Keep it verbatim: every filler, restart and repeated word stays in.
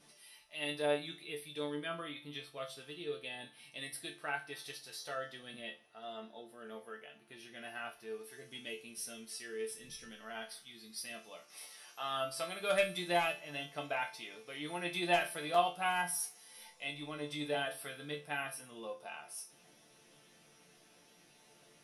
And uh, you, if you don't remember, you can just watch the video again, and it's good practice just to start doing it um, over and over again, because you're going to have to if you're going to be making some serious instrument racks using sampler. Um, so I'm going to go ahead and do that and then come back to you. But you want to do that for the all pass, and you want to do that for the mid pass and the low pass.